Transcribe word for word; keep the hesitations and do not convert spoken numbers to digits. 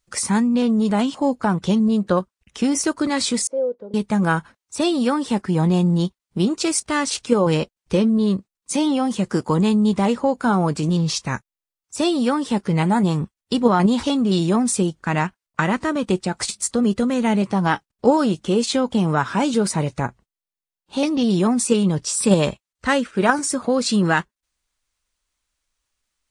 くさんねんに大法官兼任と急速な出世を遂げたが、せんよんひゃくよねんにウィンチェスター司教へ転任、せんよんひゃくごねんに大法官を辞任した。せんよんひゃくななねん、イボ兄ヘンリーよんせいから改めて嫡出と認められたが、王位継承権は排除された。ヘンリーよんせいの治世、対フランス方針は、